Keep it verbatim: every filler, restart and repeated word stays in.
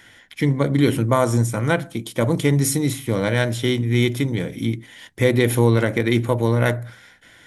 Çünkü biliyorsunuz bazı insanlar ki kitabın kendisini istiyorlar. Yani şeyle yetinmiyor. İ- P D F olarak ya da E P U B olarak